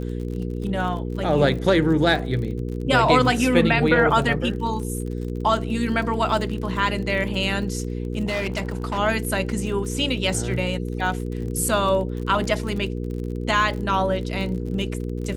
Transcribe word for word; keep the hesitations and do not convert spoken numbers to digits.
you know, like oh, you, like play roulette, you mean? Yeah, like or like you remember other people's, all, you remember what other people had in their hand, in their deck of cards, like because you've seen it yesterday and stuff. So I would definitely make that knowledge and make diff-